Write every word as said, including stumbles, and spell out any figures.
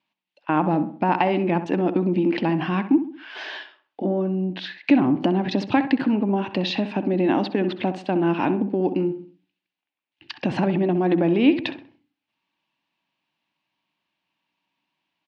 Aber bei allen gab es immer irgendwie einen kleinen Haken. Und genau, dann habe ich das Praktikum gemacht. Der Chef hat mir den Ausbildungsplatz danach angeboten. Das habe ich mir nochmal überlegt.